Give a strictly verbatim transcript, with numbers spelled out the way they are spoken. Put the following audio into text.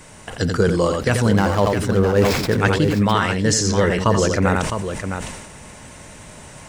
a good look. Definitely not healthy for the relationship. Now keep in mind, this is very public. I'm not public. I'm not.